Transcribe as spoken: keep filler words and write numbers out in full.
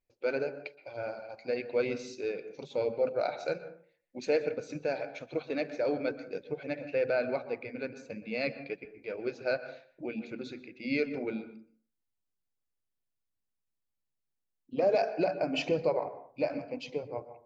بلدك ه- هتلاقي كويس، آه، فرصة بره أحسن. وسافر، بس أنت مش هتروح هناك. أول ما ت- تروح هناك هتلاقي بقى الواحدة الجميلة مستنياك تتجوزها، والفلوس الكتير وال... لا لا لا، مش كده طبعا، لا ما كانش كده طبعا.